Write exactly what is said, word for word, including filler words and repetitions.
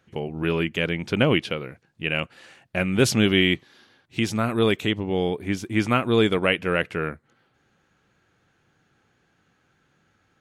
people really getting to know each other, you know? And this movie, he's not really capable. He's he's not really the right director.